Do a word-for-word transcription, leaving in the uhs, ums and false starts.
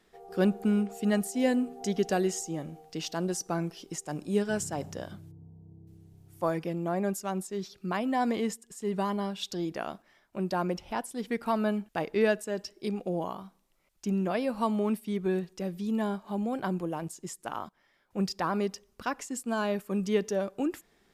Gründen, finanzieren, digitalisieren. Die Standesbank ist an Ihrer Seite. Folge neunundzwanzig. Mein Name ist Silvana Strieder und damit herzlich willkommen bei Ö A Z im Ohr. Die neue Hormonfibel der Wiener Hormonambulanz ist da und damit praxisnahe, fundierte und